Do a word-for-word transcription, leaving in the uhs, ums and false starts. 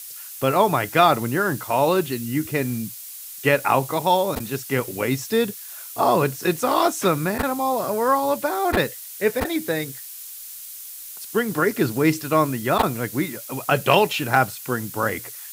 But oh my God, when you're in college and you can get alcohol and just get wasted, oh, it's it's awesome, man. I'm all we're all about it. If anything, spring break is wasted on the young. Like we adults should have spring break.